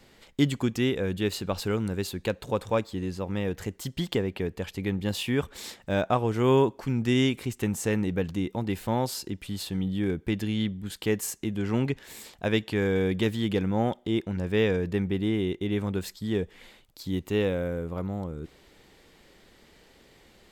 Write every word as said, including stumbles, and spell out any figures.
Et du côté euh, du F C Barcelone, on avait ce quatre trois trois qui est désormais euh, très typique avec euh, Ter Stegen bien sûr, euh, Araujo, Koundé, Christensen et Baldé en défense, et puis ce milieu euh, Pedri, Busquets et De Jong avec euh, Gavi également, et on avait euh, Dembélé et, et Lewandowski euh, qui étaient euh, vraiment... Euh,